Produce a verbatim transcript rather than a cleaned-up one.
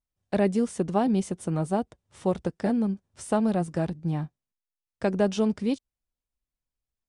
Родился два месяца назад в Форте Кеннон в самый разгар дня. Когда Джон Квич